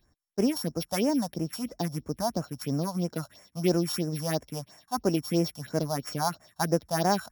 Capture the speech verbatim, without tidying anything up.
Пресса постоянно кричит о депутатах и чиновниках, берущих взятки, о полицейских рвачах, о докторах